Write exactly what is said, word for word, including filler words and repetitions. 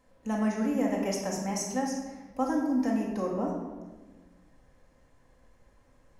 La majoria d'aquestes mescles poden contenir torba,